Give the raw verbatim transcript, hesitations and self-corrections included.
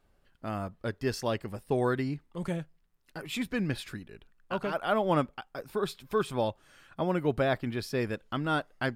uh, a dislike of authority. Okay. Uh, she's been mistreated. Okay. I, I don't want to. First, first of all, I want to go back and just say that I'm not. I